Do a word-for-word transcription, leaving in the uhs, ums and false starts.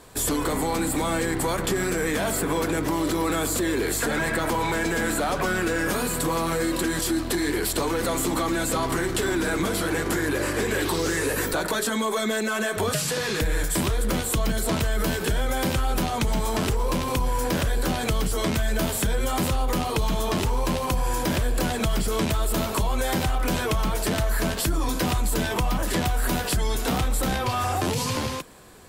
Сука, вон из моей квартиры, я сегодня буду на силе. Все никого мы не забыли. Раз, два и три, четыре. Что вы там, сука, мне запретили? Мы же не пили и не курили. Так почему вы меня не пустили? Слышь, бессонница, не веди меня домой. Этой ночью меня сильно забрало. Этой ночью на закон не наплевать. Я хочу танцевать, я хочу танцевать.